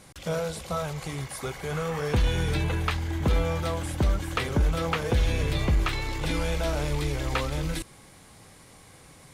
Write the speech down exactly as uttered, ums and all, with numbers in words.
As time keeps slipping away, girl, don't start feeling away. You and I, we are one in the